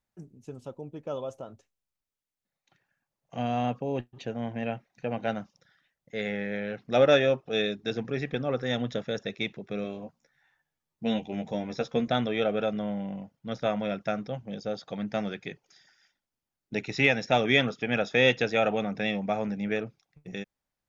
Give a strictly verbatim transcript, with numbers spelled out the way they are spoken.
Se nos ha complicado bastante. Ah, pucha, no, mira, qué bacana. Eh, la verdad yo eh, desde un principio no le tenía mucha fe a este equipo, pero bueno, como, como me estás contando, yo la verdad no, no estaba muy al tanto. Me estás comentando de que, de que sí han estado bien las primeras fechas y ahora bueno, han tenido un bajón de nivel.